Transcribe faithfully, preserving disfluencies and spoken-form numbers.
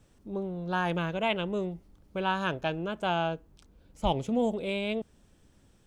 มึงไลน์มาก็ได้นะมึงเวลาห่างกันน่าจะสองชั่วโมงเอง